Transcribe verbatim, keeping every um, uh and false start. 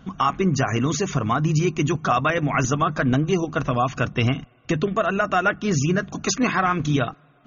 आप इन जाहिलों से फरमा दीजिए कि जो काबा मुअज़्ज़मा का नंगे होकर तवाफ करते हैं कि तुम पर अल्लाह ताला की जीनत को किसने हराम किया?